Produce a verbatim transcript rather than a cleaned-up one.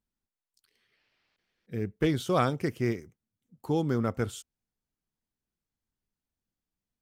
E penso anche che come una pers